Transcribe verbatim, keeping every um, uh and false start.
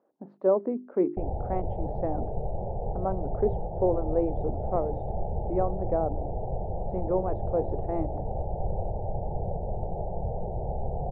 A stealthy, creeping, cranching sound among the crisp fallen leaves of the forest beyond the garden seemed almost close at hand.